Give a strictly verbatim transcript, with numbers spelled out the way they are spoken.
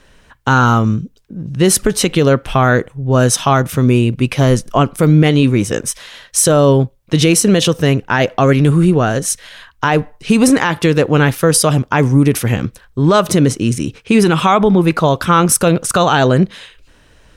Um, this particular part was hard for me because on, for many reasons. So the Jason Mitchell thing, I already knew who he was. I he was an actor that when I first saw him, I rooted for him. Loved him as Easy. He was in a horrible movie called Kong Skull, Skull Island.